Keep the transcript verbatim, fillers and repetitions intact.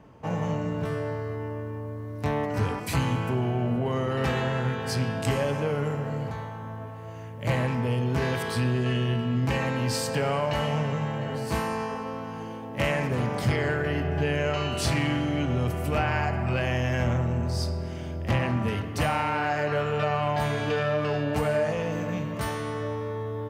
The people worked together and they lifted many stones and they carried them to the flatlands and they died along the way.